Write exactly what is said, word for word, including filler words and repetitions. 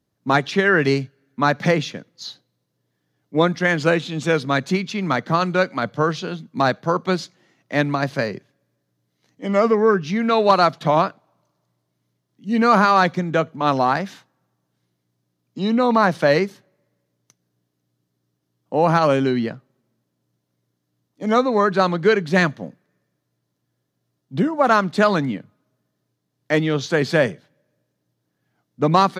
my charity, my patience. One translation says, my teaching, my conduct, my person, my purpose, and my faith. In other words, you know what I've taught. You know how I conduct my life. You know my faith. Oh, hallelujah. In other words, I'm a good example. Do what I'm telling you, and you'll stay safe. The